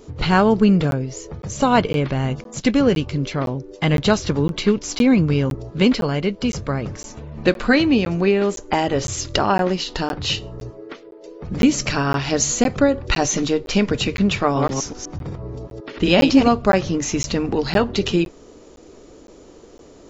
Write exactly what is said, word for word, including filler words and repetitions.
power windows, side airbag, stability control, an adjustable tilt steering wheel, ventilated disc brakes. The premium wheels add a stylish touch. This car has separate passenger temperature controls. The anti-lock braking system will help to keep